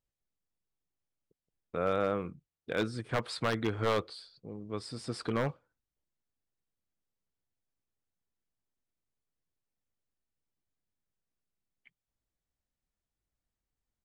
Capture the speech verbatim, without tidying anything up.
Ähm, also ich habe es mal gehört. Was ist das genau?